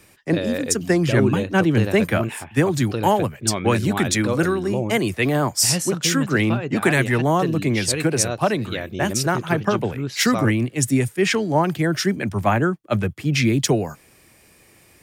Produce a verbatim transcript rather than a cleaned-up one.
And even some things you might not even think of, they'll do all of it. Well, you could do literally anything else. With TruGreen, you could have your lawn looking as good as a putting green. That's not hyperbole. TruGreen is the official lawn care treatment provider of the P G A Tour.